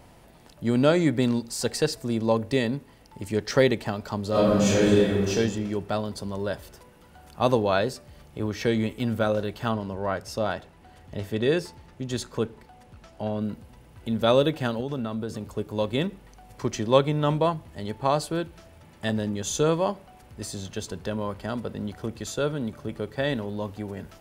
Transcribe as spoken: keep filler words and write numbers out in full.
You'll know you've been successfully logged in if your trade account comes up and shows you, shows you your balance on the left. Otherwise, it will show you an invalid account on the right side. And if it is, you just click on invalid account, all the numbers, and click login. Put your login number and your password, and then your server. This is just a demo account, but then you click your server and you click OK, and it will log you in.